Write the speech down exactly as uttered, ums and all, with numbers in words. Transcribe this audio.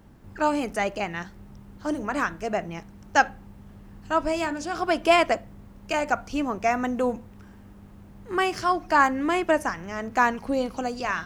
เราเห็นใจแกนะเขาถึงมาถามแกแบบเนี้ยแต่เราพยายามจะช่วยเข้าไปแก้แต่แกกับทีมของแกมันดูไม่เข้ากันไม่ประสานงานการคุยกันคนละอย่าง